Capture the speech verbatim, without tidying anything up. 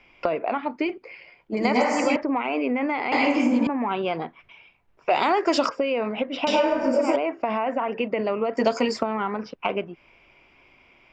طيب انا حطيت لنفسي وقت معين ان انا انجز مهمه معينه، فانا كشخصيه ما بحبش حاجه تضيف عليا، فهزعل جدا لو الوقت ده خلص وانا ما عملتش الحاجه دي.